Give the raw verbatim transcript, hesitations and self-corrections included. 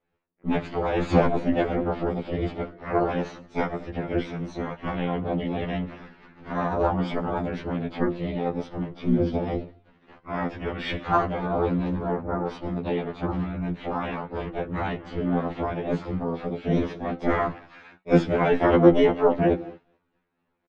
Next delay, sample together before the phase, but otherwise sample together since uh, counting on Monday leaving, uh, along with several others going to Turkey uh, this coming Tuesday uh, to go to Chicago, and then where, where we'll spend the day at Atonement and then fly out late at night to uh, fly to Istanbul for the phase. But uh, this night I thought it would be appropriate